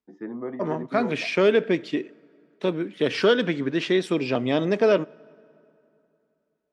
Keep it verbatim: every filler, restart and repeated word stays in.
Senin böyle Tamam izlediğin kanka şöyle peki tabii ya şöyle peki bir de şey soracağım. Yani ne kadar